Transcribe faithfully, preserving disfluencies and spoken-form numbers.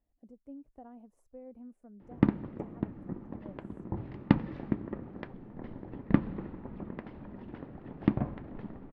and to think that I have spared him from death to have it come to this.